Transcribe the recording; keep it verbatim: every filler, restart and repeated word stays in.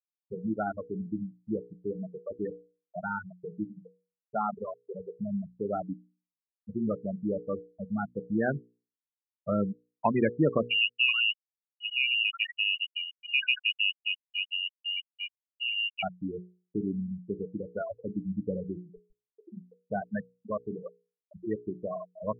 hogy mivel a piaci folyamatok azért, ha rának a zábra, akkor azok mennek tovább. Az ingatlan piac az, az már csak ilyen. Uh, amire ki akar... Hát ilyen körülmények között, illetve az egyik hitelező, tehát meg gazdagodott az értéke a